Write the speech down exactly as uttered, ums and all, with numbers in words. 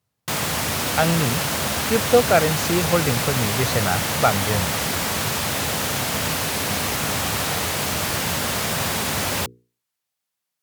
आंनि क्रिप्ट'कारेन्सि हल्डिंफोरनि बेसेना बांदों।